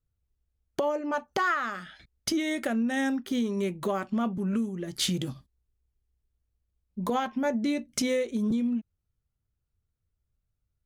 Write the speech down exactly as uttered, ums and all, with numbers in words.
Pol matar tye ka nen ki inge got ma bulu lacido got madit tye inyim